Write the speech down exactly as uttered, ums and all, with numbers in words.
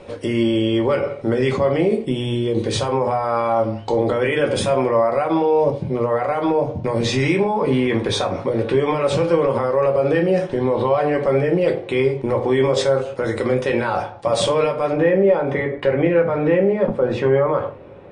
Y bueno, me dijo a mí y empezamos a... Con Gabriela empezamos, lo agarramos, nos lo agarramos, nos decidimos y empezamos. Bueno, tuvimos mala suerte porque nos agarró la pandemia. Tuvimos dos años de pandemia que no pudimos hacer prácticamente nada. Pasó la pandemia, antes que termine la pandemia, falleció mi mamá.